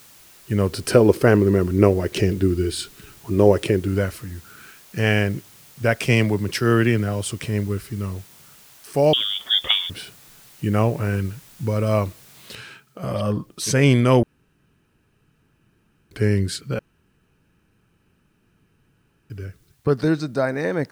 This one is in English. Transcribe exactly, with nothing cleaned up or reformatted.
you know, to tell a family member, no, I can't do this, or no, I can't do that for you. And that came with maturity, and that also came with, you know, fall, you know, and, but uh, uh, saying no things that today. But there's a dynamic